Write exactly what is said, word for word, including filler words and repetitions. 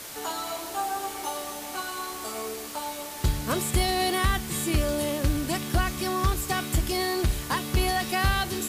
I'm staring at the ceiling, the clock it won't stop ticking. I feel like I've been